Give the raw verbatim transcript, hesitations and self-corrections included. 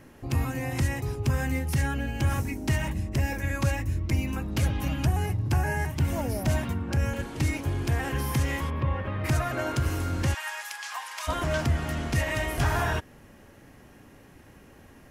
On your head, run it down and I'll be there everywhere. Be my captain like I that melody, medicine for the color that I wanna dance.